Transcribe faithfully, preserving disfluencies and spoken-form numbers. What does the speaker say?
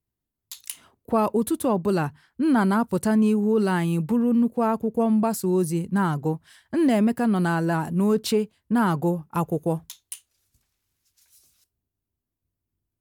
Kwa ụtụtụ ọbụla, Nna na-apụta n'ihu ụlọ anyị buru nnukwu akwụkwọ mgbasa ozi na-agụ. Nnaemeka nọ n'ala n'oche na-agụ akwụkwọ.